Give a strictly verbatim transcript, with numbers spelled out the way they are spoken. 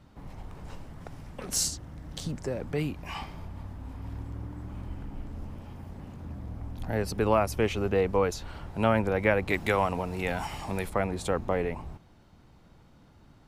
Let's keep that bait. All right, this will be the last fish of the day, boys. Knowing that I got to get going when the uh, when they finally start biting.